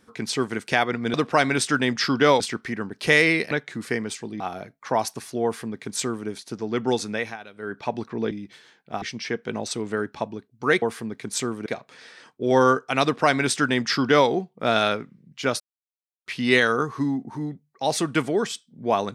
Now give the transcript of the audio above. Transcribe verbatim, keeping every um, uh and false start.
Conservative cabinet minister, another prime minister named Trudeau, Mister Peter MacKay, who famously uh, crossed the floor from the Conservatives to the Liberals, and they had a very public relationship and also a very public break from the Conservative up. Or another prime minister named Trudeau, uh, Justin Pierre, who who also divorced while in